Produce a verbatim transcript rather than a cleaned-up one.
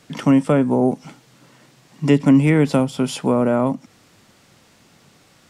twenty-five volt. This one here is also swelled out.